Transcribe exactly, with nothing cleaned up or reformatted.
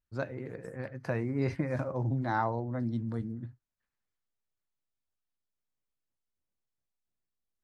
Dậy thấy ông nào ông đang nhìn mình.